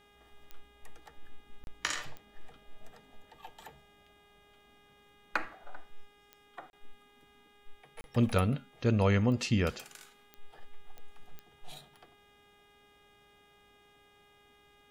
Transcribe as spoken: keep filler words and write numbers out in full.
Und dann der neue montiert.